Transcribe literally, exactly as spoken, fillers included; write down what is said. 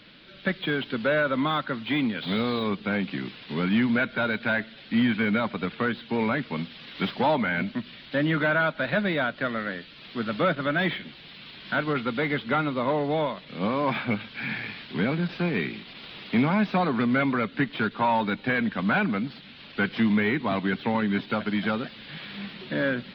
Pictures to bear the mark of genius. Oh, thank you. Well, you met that attack easily enough with the first full-length one. The Squaw Man. Then you got out the heavy artillery with the Birth of a Nation. That was the biggest gun of the whole war. Oh, well to say. You know, I sort of remember a picture called The Ten Commandments that you made while we were throwing this stuff at each other. Yes.